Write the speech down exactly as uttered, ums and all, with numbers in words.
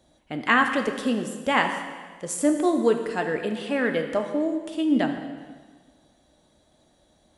And after the king's death, the simple woodcutter inherited the whole kingdom.